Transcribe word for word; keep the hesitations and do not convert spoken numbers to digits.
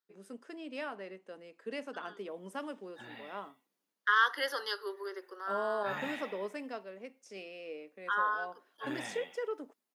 무슨 큰일이야? 나 이랬더니 그래서 나한테 영상을 보여준 거야. 아, 그래서 언니가 그거 보게 됐구나. 어, 그래서 너 생각을 했지. 그래서 아, 어, 근데 실제로도